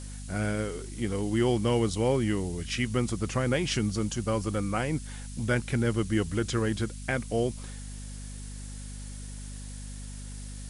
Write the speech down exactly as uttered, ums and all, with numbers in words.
Uh, you know, we all know as well your achievements with the Tri-Nations in two thousand nine. That can never be obliterated at all.